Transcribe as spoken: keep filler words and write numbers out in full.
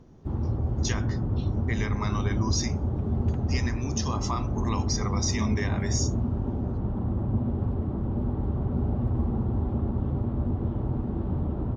Jack, el hermano de Lucy, tiene mucho afán por la observación de aves.